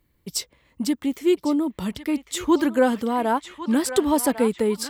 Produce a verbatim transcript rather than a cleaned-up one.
अछि जे पृथ्वी कोनो भटकैत क्षुद्र ग्रह द्वारा नष्ट भऽ सकैत अछि।